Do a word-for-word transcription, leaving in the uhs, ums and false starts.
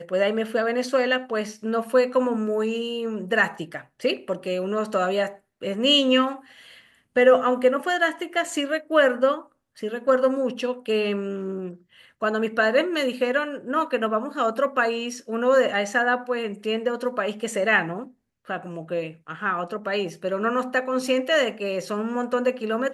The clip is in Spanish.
después de ahí me fui a Venezuela, pues no fue como muy drástica, ¿sí? Porque uno todavía es niño, pero aunque no fue drástica, sí recuerdo, sí recuerdo mucho que mm, cuando mis padres me dijeron, no, que nos vamos a otro país, uno de- a esa edad pues entiende otro país que será, ¿no? O sea, como que, ajá, otro país, pero uno no está consciente de que son un montón de kilómetros